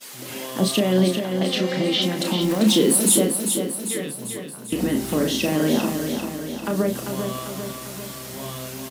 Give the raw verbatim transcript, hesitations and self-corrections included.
Australian electoral commissioner Tom Rogers says treatment for Australia. A rec- a rec-